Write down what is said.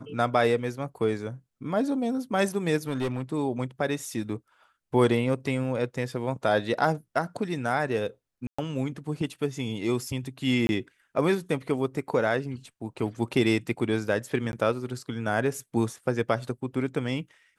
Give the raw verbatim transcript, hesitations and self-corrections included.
Na Bahia, a mesma coisa. Mais ou menos mais do mesmo ali, é muito, muito parecido. Porém, eu tenho, eu tenho essa vontade. A, a culinária, não muito, porque, tipo assim, eu sinto que, ao mesmo tempo que eu vou ter coragem, tipo, que eu vou querer ter curiosidade de experimentar as outras culinárias, por fazer parte da cultura também,